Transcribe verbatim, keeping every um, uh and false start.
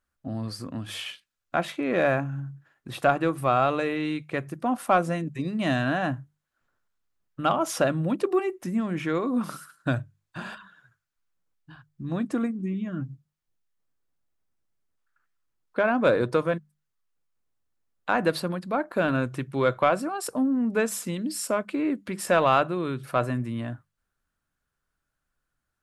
Uns, uns... Acho que é. Stardew Valley, que é tipo uma fazendinha, né? Nossa, é muito bonitinho o jogo. Muito lindinho. Caramba, eu tô vendo. Ah, deve ser muito bacana. Tipo, é quase um, um The Sims, só que pixelado, fazendinha.